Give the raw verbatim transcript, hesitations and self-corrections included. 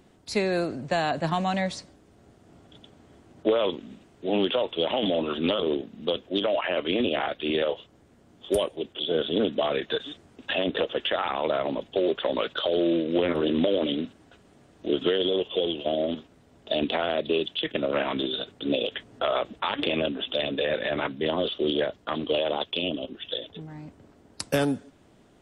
to the, the homeowners? Well, when we talk to the homeowners, no, but we don't have any idea of what would possess anybody to handcuff a child out on the porch on a cold, wintry morning with very little clothes on and tie a dead chicken around his neck. Uh, I can't understand that, and I'll be honest with you, I'm glad I can understand it. Right. And